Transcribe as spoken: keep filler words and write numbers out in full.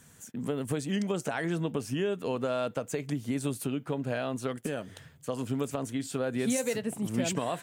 falls irgendwas Tragisches noch passiert oder tatsächlich Jesus zurückkommt her und sagt, ja. zwanzig fünfundzwanzig ist soweit, jetzt hier wird er das nicht wischen wir auf.